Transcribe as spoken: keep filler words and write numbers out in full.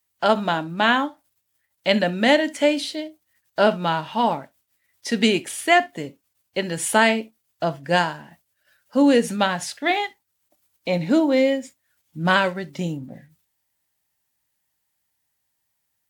of my mouth and the meditation of my heart to be accepted in the sight of God, who is my strength and who is my Redeemer.